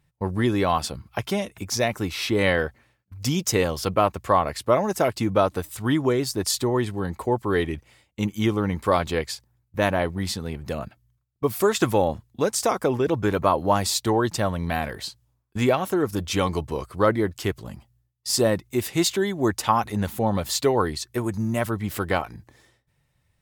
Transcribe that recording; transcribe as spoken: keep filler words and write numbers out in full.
were really awesome. I can't exactly share details about the products, but I want to talk to you about the three ways that stories were incorporated in e-learning projects that I recently have done. But first of all, let's talk a little bit about why storytelling matters. The author of The Jungle Book, Rudyard Kipling, said, "If history were taught in the form of stories, it would never be forgotten."